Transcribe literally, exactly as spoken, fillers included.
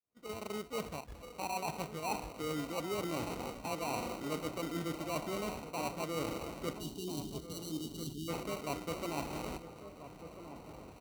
Riqueza para la sociedad del gobierno haga las investigaciones para saber qué personas están en las personas